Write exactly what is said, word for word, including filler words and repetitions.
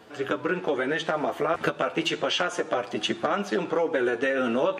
Adică Brâncovenești am aflat că participă șase participanți în probele de înot.